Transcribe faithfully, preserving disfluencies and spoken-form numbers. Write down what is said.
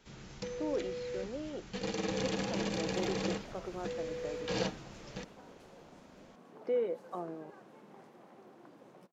と一緒に関西に登るっていう企画があったみたいでさ、であの